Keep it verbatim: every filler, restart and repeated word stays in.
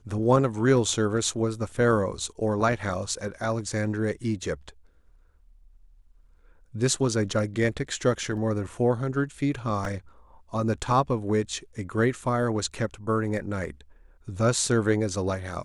The one of real service was the Pharos, or lighthouse, at Alexandria, Egypt. This was a gigantic structure more than four hundred feet high, on the top of which a great fire was kept burning at night, thus serving as a lighthouse.